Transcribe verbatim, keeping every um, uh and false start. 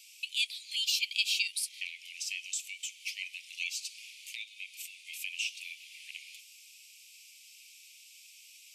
inhalation issues. Yeah, I want to say those folks were treated and released probably before we finished uh, what we were doing.